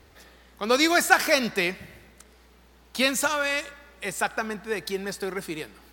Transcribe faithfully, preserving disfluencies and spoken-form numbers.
Cuando digo esa gente, ¿quién sabe exactamente de quién me estoy refiriendo?